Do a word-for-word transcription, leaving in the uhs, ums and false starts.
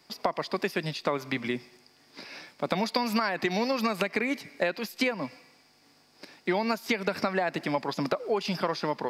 Папа, что ты сегодня читал из Библии? Потому что он знает, ему нужно закрыть эту стену. И он нас всех вдохновляет этим вопросом. Это очень хороший вопрос.